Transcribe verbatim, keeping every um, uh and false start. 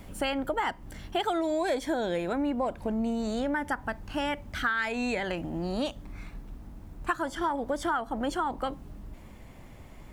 เซ็นก็แบบให้เขารู้เฉยๆว่ามีบทคนนี้มาจากประเทศไทยอะไรอย่างนี้ถ้าเขาชอบเขาก็ชอบเขาไม่ชอบก็